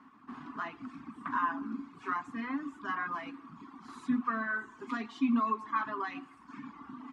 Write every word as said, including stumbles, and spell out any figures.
like um, dresses that are like super, it's like she knows how to like